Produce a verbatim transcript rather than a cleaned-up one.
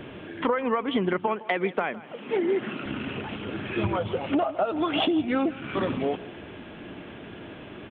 throwing rubbish into the phone every time. No, uh, look at you.